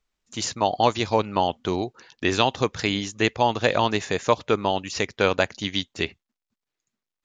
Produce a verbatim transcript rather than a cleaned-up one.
investissements environnementaux, les entreprises dépendraient en effet fortement du secteur d'activité.